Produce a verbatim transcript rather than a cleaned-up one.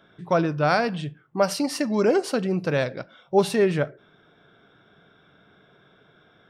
de qualidade, mas sim segurança de entrega. Ou seja,